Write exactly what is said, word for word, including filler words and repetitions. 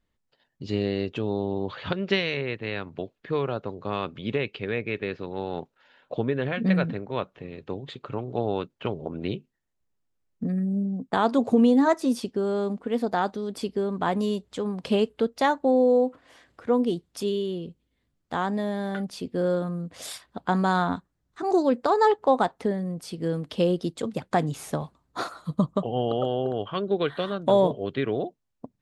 이제 좀 현재에 대한 목표라던가 미래 계획에 대해서 고민을 할 때가 음, 된 것 같아. 너 혹시 그런 거 좀 없니? 음, 나도 고민하지, 지금. 그래서 나도 지금 많이 좀 계획도 짜고 그런 게 있지. 나는 지금 아마 한국을 떠날 것 같은 지금 계획이 좀 약간 있어. 어, 한국을 떠난다고? 어, 어디로?